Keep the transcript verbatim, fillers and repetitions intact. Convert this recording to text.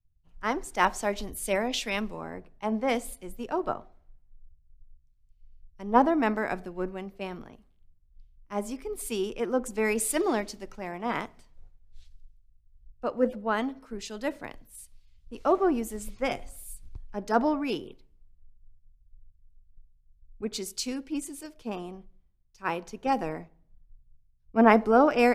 I'm Staff Sergeant Sarah Schramborg, and this is the oboe, another member of the woodwind family. As you can see, it looks very similar to the clarinet, but with one crucial difference. The oboe uses this, a double reed, which is two pieces of cane tied together. When I blow air